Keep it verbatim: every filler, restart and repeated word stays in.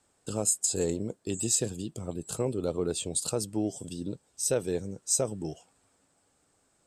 Drastheim est desservie par les trains de la relation Strasbourg-Ville, Saverne - Sarrebourg.